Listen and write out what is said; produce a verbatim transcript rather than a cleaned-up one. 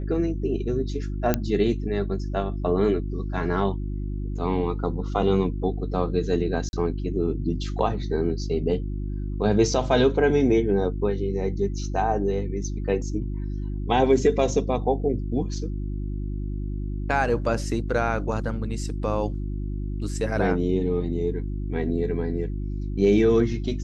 porque eu não entendi, eu não tinha escutado direito, né, quando você estava falando pelo canal, então acabou falhando um pouco, talvez, a ligação aqui do, do Discord, né, não sei bem. Ou às vezes só falhou pra mim mesmo, né, pô, a gente é de outro estado, né, às vezes fica assim. Mas você passou pra qual concurso? Cara, eu passei pra Guarda Municipal do Ceará. Maneiro, maneiro, maneiro, maneiro. E aí hoje, o que que